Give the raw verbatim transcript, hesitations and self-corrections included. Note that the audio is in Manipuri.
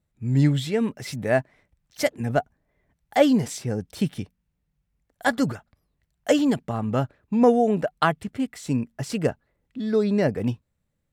ꯃ꯭ꯌꯨꯖꯤꯌꯝ ꯑꯁꯤꯗ ꯆꯠꯅꯕ ꯑꯩꯅ ꯁꯦꯜ ꯊꯤꯈꯤ, ꯑꯗꯨꯒ ꯑꯩꯅ ꯄꯥꯝꯕ ꯃꯑꯣꯡꯗ ꯑꯥꯔꯇꯤꯐꯦꯛꯁꯤꯡ ꯑꯁꯤꯒ ꯂꯣꯏꯅꯒꯅꯤ?